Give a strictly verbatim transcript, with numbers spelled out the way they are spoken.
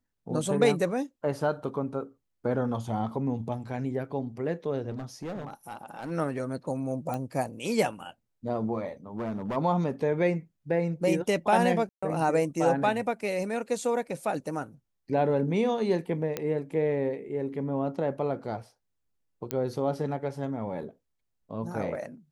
No O son serían, veinte pues. exacto, conta- pero no se van a comer un pan canilla completo, es demasiado. Mano, yo me como un pan canilla, mano. Ya, bueno, bueno, vamos a meter veinte veintidós veinte panes panes, para que, a veintidós veintidós panes. panes para que es mejor que sobra que falte, mano. Claro, el mío y el que me, y el que, y el que me voy a traer para la casa, porque eso va a ser en la casa de mi abuela. Ok. Ah, bueno.